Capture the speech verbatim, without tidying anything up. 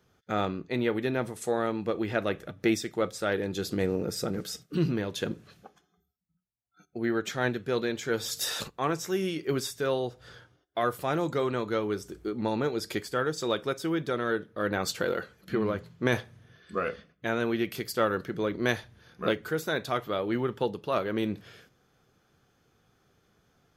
Um, and yeah, we didn't have a forum, but we had like a basic website and just mailing lists on MailChimp. We were trying to build interest. Honestly, it was still our final go no go was the moment was Kickstarter. So like, let's say we'd done our, our announced trailer. People mm-hmm. were like, meh. Right. And then we did Kickstarter and people were like, meh. Right. Like Chris and I talked about, we would have pulled the plug. I mean,